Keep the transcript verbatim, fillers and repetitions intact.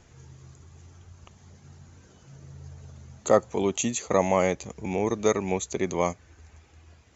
как получить хромает в murder mystery два